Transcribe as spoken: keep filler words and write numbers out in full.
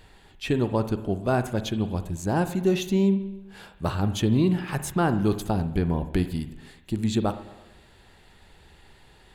چه نقاط قوت و چه نقاط ضعفی داشتیم و همچنین حتما لطفاً به ما بگید که ویژه بق...